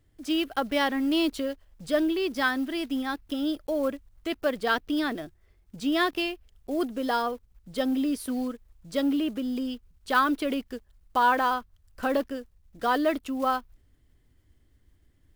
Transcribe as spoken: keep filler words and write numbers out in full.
वन्यजीव अभयारण्यें च जंगली जानवरें दियां केईं होर ते प्रजातियां न, जि'यां के ऊदबिलाव, जंगली सूर, जंगली बिल्ली, चाम चड़िक्क, पाढ़ा, खड़क, गालड़ चूहा।